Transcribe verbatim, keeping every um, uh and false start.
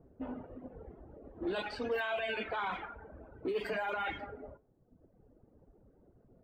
लक्ष्मी नारायण का एक हजार आठ